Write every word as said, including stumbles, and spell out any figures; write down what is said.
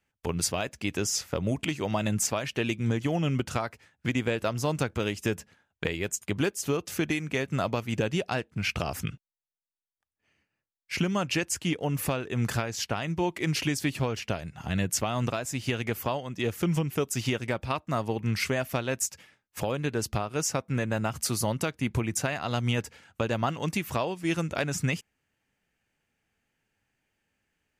Bundesweit geht es vermutlich um einen zweistelligen Millionenbetrag, wie die Welt am Sonntag berichtet. Wer jetzt geblitzt wird, für den gelten aber wieder die alten Strafen. Schlimmer Jetski-Unfall im Kreis Steinburg in Schleswig-Holstein. Eine zweiunddreißigjährige Frau und ihr fünfundvierzigjähriger Partner wurden schwer verletzt. Freunde des Paares hatten in der Nacht zu Sonntag die Polizei alarmiert, weil der Mann und die Frau während eines Nächtlichen